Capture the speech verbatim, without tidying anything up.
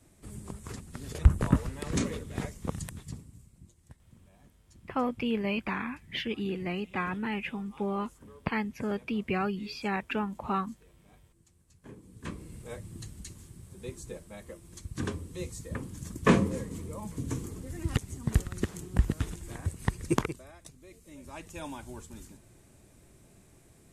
透地雷达是以雷达脉冲波探测地表以下状况。Big step back up. Big step. There you go. You're gonna have to tell me why you can move back. Back. Big things. I tell my horse when he's gonna.